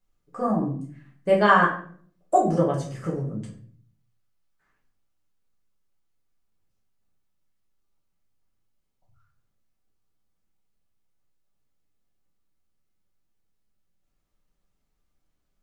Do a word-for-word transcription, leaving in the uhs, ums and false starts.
그럼 내가 꼭 물어봐 줄게, 그 부분도.